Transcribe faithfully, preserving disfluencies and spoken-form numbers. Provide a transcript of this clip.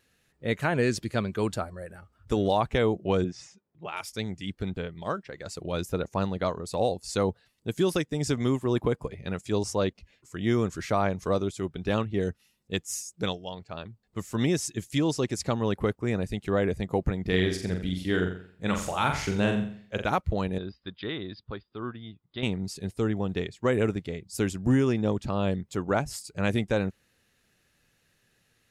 And it kind of is becoming go time right now. The lockout was lasting deep into March, I guess it was, that it finally got resolved. So it feels like things have moved really quickly. And it feels like for you and for Shai and for others who have been down here, it's been a long time. But for me, it's, it feels like it's come really quickly. And I think you're right. I think opening day is going to be here in a flash. And then at that point is the Jays play thirty games in thirty-one days right out of the gate. So there's really no time to rest. And I think that in